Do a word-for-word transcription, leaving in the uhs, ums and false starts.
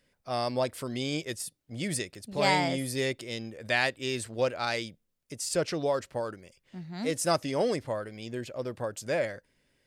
Um, like for me, it's music. It's playing yes. music, and that is what I, it's such a large part of me. Mm-hmm. It's not the only part of me. There's other parts there.